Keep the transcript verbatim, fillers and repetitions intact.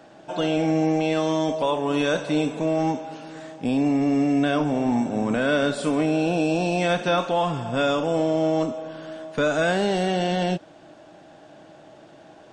من قريتكم إنهم أناس يتطهرون فأنت